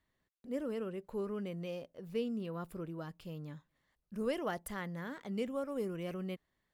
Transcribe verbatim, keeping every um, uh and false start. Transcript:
Nĩ rũĩ rũrĩkũ rũnene thĩinĩ wa bũrũri wa Kenya? Rũĩ rwa Tana nĩruo rũĩ rũrĩa rũnene